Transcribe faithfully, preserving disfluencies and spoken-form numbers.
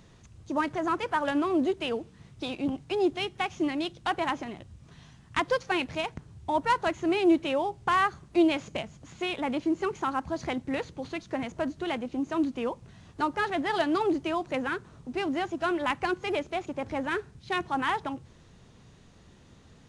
qui vont être présentés par le nombre d'U T O, qui est une unité taxinomique opérationnelle. À toute fin près, on peut approximer une U T O par une espèce. C'est la définition qui s'en rapprocherait le plus pour ceux qui ne connaissent pas du tout la définition d'U T O. Donc, quand je vais dire le nombre d'U T O présents, vous pouvez vous dire que c'est comme la quantité d'espèces qui étaient présentes chez un fromage. Donc,